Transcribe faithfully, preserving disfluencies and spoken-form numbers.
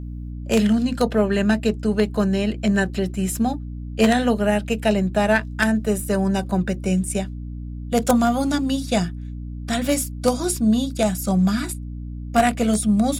El único problema que tuve con él en atletismo era lograr que calentara antes de una competencia. Le tomaba una milla, tal vez dos millas o más, para que los músculos